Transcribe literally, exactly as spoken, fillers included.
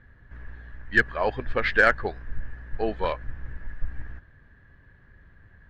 Wir brauchen Verstärkung. Over.